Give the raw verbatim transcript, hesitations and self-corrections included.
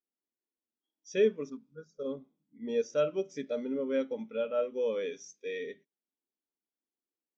Sí, por supuesto. Mi Starbucks y también me voy a comprar algo, este,